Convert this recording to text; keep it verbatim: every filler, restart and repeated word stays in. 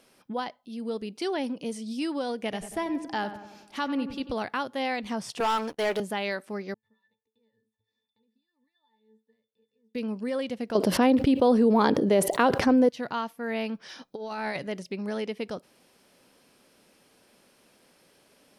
what you will be doing is you will get a sense of how many people are out there and how strong their desire for your being really difficult to find people who want this outcome that you're offering, or that it's being really difficult